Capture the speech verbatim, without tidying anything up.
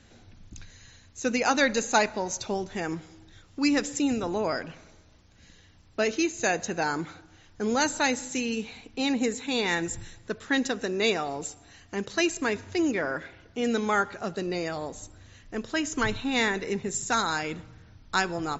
So the other disciples told him, "We have seen the Lord." But he said to them, "Unless I see in his hands the print of the nails, and place my finger in the mark of the nails, and place my hand in his side, I will not